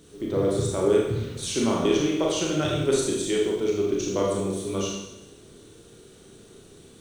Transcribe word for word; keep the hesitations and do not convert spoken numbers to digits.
w szpitalach zostały wstrzymane. Jeżeli patrzymy na inwestycje, to też dotyczy bardzo mocno naszych